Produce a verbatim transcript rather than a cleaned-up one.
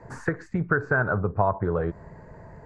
sixty percent of the population